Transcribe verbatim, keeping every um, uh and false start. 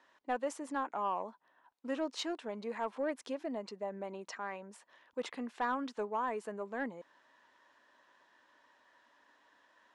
Now this is not all. Little children do have words given unto them many times, which confound the wise and the learned.